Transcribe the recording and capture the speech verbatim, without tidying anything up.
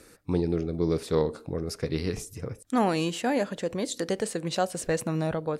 Мне нужно было все как можно скорее сделать. Ну, и еще я хочу отметить, что ты это совмещал со своей основной работой.